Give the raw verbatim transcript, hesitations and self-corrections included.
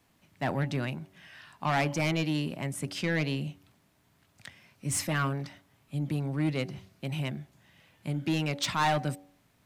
that we're doing. Our identity and security is found in being rooted in him and being a child of